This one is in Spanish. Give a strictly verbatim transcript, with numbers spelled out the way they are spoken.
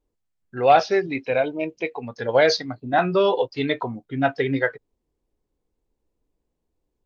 ¿Lo haces literalmente como te lo vayas imaginando o tiene como que una técnica que...